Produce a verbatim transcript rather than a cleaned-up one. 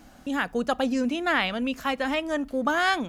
นี่หากูจะไปยืมที่ไหนมันมีใครจะให้เงินกูบ้าง